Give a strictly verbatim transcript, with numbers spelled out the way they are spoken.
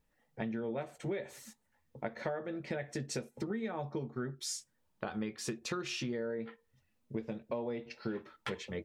and you're left with a carbon connected to three alkyl groups. That makes it tertiary, with an O H group, which makes